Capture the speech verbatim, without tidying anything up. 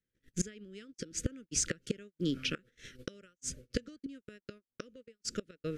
zajmującym stanowiska kierownicze oraz tygodniowego obowiązkowego